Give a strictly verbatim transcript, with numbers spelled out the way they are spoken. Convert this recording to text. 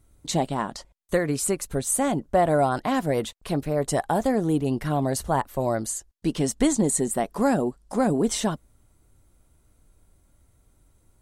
Check out thirty-six percent better on average compared to other leading commerce platforms. Because businesses that grow, grow with Shopify.